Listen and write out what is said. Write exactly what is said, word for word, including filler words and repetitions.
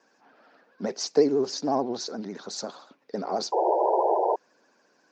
met styl snavels in die gesig en as